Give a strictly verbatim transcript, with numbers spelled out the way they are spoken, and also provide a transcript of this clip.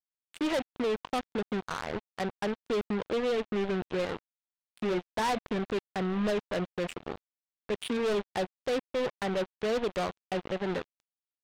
She had smooth, cross-looking eyes, and unshaven, always moving ears. She was bad-tempered and most unsociable, but she was as faithful and as brave a dog as ever lived.